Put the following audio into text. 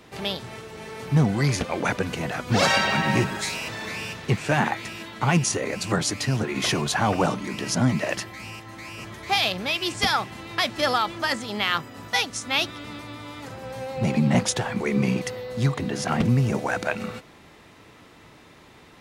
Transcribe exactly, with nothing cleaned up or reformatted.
Me. No reason a weapon can't have more than one use. In fact, I'd say its versatility shows how well you designed it. Hey, maybe so. I feel all fuzzy now. Thanks, Snake. Maybe next time we meet, you can design me a weapon.